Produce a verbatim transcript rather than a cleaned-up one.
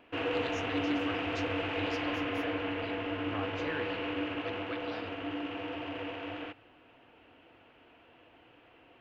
It is a different, it is often found in riparian and wetland.